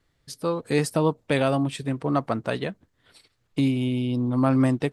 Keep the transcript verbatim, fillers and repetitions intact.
Esto he estado pegado mucho tiempo a una pantalla y normalmente